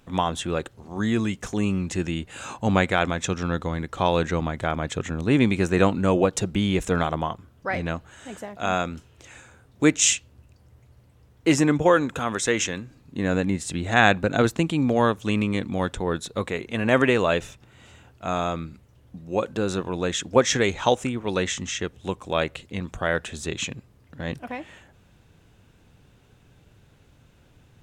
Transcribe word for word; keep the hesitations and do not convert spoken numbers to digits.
moms who like really cling to the, oh my God, my children are going to college. Oh my God, my children are leaving, because they don't know what to be if they're not a mom. Right. You know? Exactly. Um, which is an important conversation, you know, that needs to be had. But I was thinking more of leaning it more towards, okay, in an everyday life, um, what does a relation, what should a healthy relationship look like in prioritization, right? Okay.